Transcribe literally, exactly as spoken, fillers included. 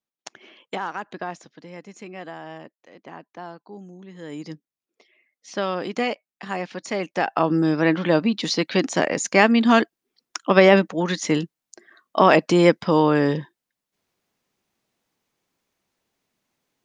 Jeg er ret begejstret for det her. Det tænker jeg, der er der der er gode muligheder i det. Så i dag har jeg fortalt dig om, øh, hvordan du laver videosekvenser af skærmindhold, og hvad jeg vil bruge det til. Og at det er på, øh